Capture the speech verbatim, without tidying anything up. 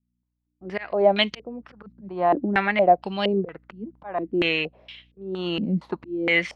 O sea, obviamente como que buscaría una manera como de invertir para que mi estupidez